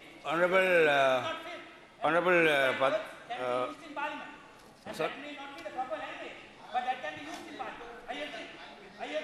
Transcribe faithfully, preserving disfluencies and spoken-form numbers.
Honorable, uh, Honorable, uh, but, uh, used in Parliament. And that may not be the proper language, but that can be used in Parliament.